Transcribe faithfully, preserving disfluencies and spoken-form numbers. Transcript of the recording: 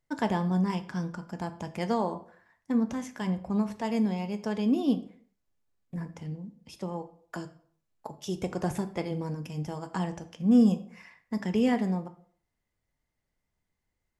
中であんまない感覚だったけど、でも確かにこのふたりのやり取りに、なんていうの、人がこう聞いてくださってる今の現状があるときに、なんかリアルの